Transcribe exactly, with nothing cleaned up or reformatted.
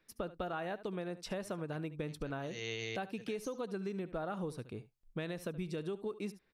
इस पद पर आया तो मैंने छह संवैधानिक बेंच बनाए ताकि केसों का जल्दी निपटारा हो सके। मैंने सभी जजों को इस